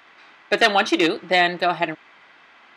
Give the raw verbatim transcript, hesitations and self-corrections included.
But then once you do, then go ahead and